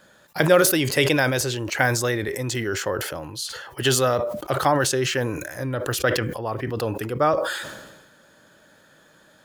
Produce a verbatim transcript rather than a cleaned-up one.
I've noticed that you've taken that message and translated it into your short films, which is a, a conversation and a perspective a lot of people don't think about.